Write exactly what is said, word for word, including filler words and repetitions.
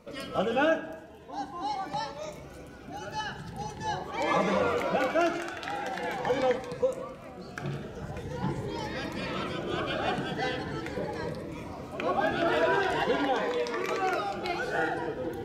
Hadi Mert. Hadi Mert kaç. Hadi Mert. Hadi Mert.